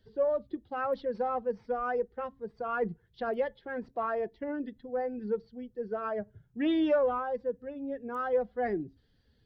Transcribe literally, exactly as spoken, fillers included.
Swords to plowshares of Isaiah prophesied shall yet transpire, turned to ends of sweet desire. Realize it, bring it nigher, friends.